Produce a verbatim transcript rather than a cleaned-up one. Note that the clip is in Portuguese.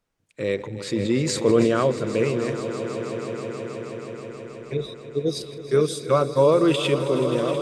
É, como que se diz? Colonial também, né? Eu, eu, eu, eu adoro o estilo colonial.